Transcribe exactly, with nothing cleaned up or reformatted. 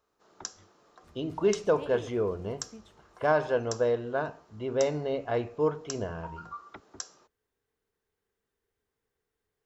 In questa occasione Casa Novella divenne ai Portinari.